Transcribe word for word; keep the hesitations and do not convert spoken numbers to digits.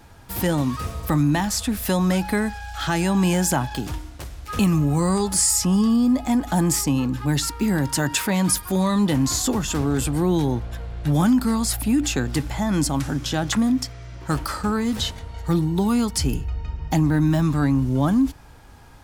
Film from master filmmaker Hayao Miyazaki. In worlds seen and unseen, where spirits are transformed and sorcerers rule, one girl's future depends on her judgment, her courage, her loyalty, and remembering one